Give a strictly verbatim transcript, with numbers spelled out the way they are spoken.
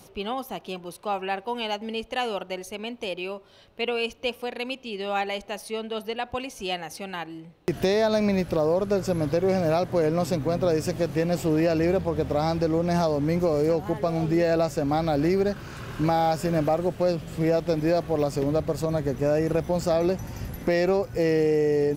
Espinosa, quien buscó hablar con el administrador del cementerio, pero este fue remitido a la estación dos de la Policía Nacional. Invité al administrador del cementerio general, pues él no se encuentra, dice que tiene su día libre porque trabajan de lunes a domingo, ellos ocupan un día de la semana libre, más sin embargo pues fui atendida por la segunda persona que queda ahí responsable, pero eh,